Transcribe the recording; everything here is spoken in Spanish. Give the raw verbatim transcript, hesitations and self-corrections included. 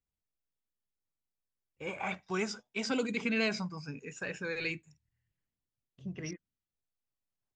Eh, ah, es por eso, eso es lo que te genera eso, entonces, esa, ese deleite. Qué increíble.